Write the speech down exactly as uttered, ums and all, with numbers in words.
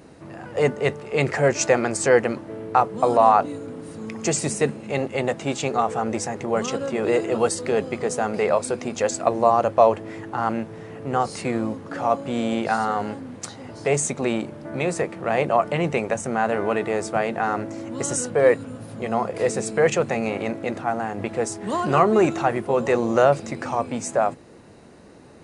it, it encouraged them and stirred them up a lot. Just to sit in, in the teaching of um, Design to Worship too, it, it was good because um, they also teach us a lot about um, not to copy um, basically music, right? Or anything, doesn't matter what it is, right? Um, it's a spirit, you know, it's a spiritual thing in, in Thailand, because normally Thai people, they love to copy stuff.